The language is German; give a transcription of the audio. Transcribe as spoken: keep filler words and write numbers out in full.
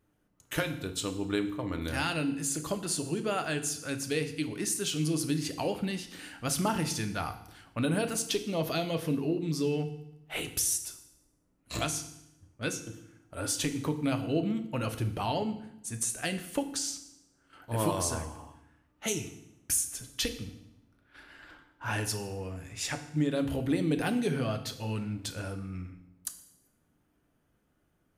könnte zum Problem kommen. Ja, ja dann ist, kommt es so rüber, als, als wäre ich egoistisch und so, das will ich auch nicht. Was mache ich denn da? Und dann hört das Chicken auf einmal von oben so, hey, pst. Was? Was? Und das Chicken guckt nach oben und auf dem Baum sitzt ein Fuchs. Der oh. Fuchs sagt, hey, pst, Chicken. Also, ich habe mir dein Problem mit angehört und ähm,